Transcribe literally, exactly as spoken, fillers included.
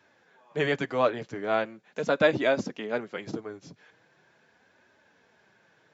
Then we have to go out, we have to run. Then sometimes he ask, okay run with your instruments.